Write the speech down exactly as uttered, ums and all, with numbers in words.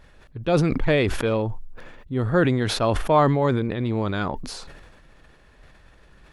It doesn't pay, Phil. You're hurting yourself far more than anyone else.